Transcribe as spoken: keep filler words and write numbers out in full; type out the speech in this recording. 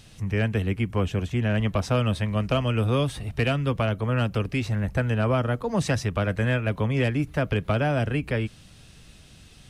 integrantes del equipo de Georgina el año pasado, nos encontramos los dos esperando para comer una tortilla en el stand de Navarra. ¿Cómo se hace para tener la comida lista, preparada, rica y